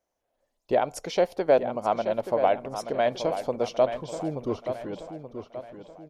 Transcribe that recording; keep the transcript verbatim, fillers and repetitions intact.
Die Amtsgeschäfte werden im Rahmen einer Verwaltungsgemeinschaft von der Stadt Husum durchgeführt.